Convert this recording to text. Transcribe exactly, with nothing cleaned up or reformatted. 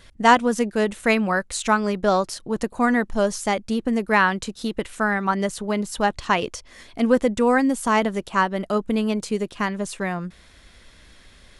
That was a good framework, strongly built, with a corner post set deep in the ground to keep it firm on this wind-swept height, and with a door in the side of the cabin opening into the canvas room.